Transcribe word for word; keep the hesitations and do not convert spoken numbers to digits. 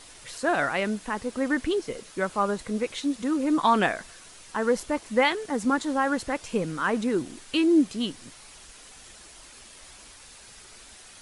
Sir, I emphatically repeat it. Your father's convictions do him honor. I respect them as much as I respect him. I do, indeed.